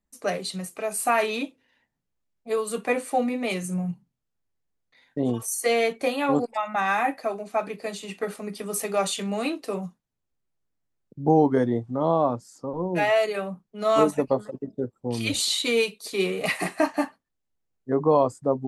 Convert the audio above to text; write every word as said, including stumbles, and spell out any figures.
splash, mas pra sair eu uso perfume mesmo. Sim. Você tem Eu- alguma marca, algum fabricante de perfume que você goste muito? Bulgari. Nossa, ô, Sério? Nossa, doida pra fazer que perfume. chique! Eu gosto da